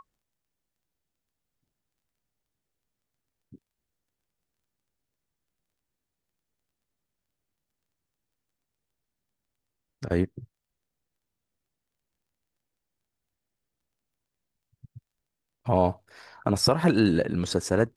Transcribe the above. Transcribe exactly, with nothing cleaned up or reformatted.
ايوه. اه، انا الصراحه ال- المسلسلات